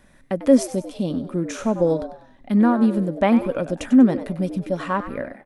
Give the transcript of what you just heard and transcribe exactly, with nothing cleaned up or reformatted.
At this the king grew troubled, and not even the banquet or the tournament could make him feel happier.